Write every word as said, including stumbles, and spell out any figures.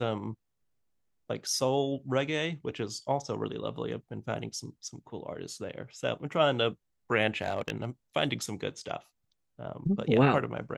some like soul reggae, which is also really lovely. I've been finding some some cool artists there. So I'm trying to branch out and I'm finding some good stuff. Um, but yeah, wow. part of my brand